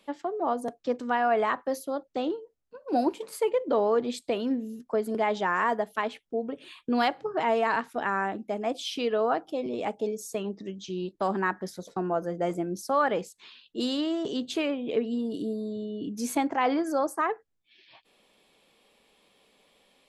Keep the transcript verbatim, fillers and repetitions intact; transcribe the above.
é famosa, porque tu vai olhar, a pessoa tem um monte de seguidores, tem coisa engajada, faz publi. Não é por... Aí a, a internet tirou aquele, aquele centro de tornar pessoas famosas das emissoras e, e, te, e, e descentralizou, sabe?